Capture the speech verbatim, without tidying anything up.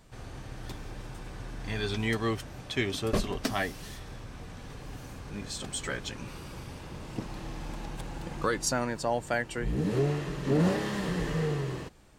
And it is a new roof too, so it's a little tight. Needs some stretching. Great sound, it's all factory.